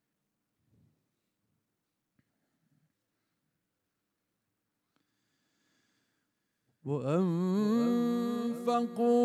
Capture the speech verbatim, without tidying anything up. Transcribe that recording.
وأنفقوا